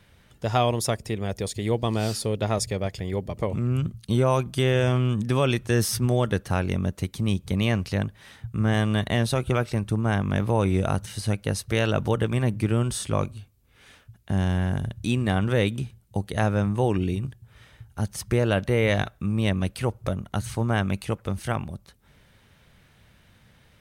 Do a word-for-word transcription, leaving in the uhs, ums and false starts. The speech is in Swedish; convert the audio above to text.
Det här har de sagt till mig att jag ska jobba med, så det här ska jag verkligen jobba på. Mm, jag, det var lite små detaljer med tekniken egentligen. Men en sak jag verkligen tog med mig var ju att försöka spela både mina grundslag eh, innan vägg och även volleyn. Att spela det mer med kroppen, att få med mig kroppen framåt.